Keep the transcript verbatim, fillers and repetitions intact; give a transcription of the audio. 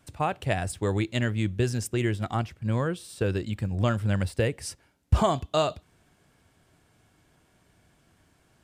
podcast where we interview business leaders and entrepreneurs so that you can learn from their mistakes. Pump up.